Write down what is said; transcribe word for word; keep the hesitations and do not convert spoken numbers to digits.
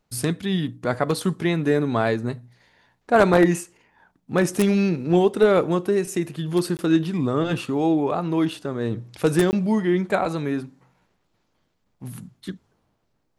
sempre acaba surpreendendo mais, né? Cara, mas, mas tem um- uma outra, uma outra receita aqui de você fazer de lanche ou à noite também. Fazer hambúrguer em casa mesmo.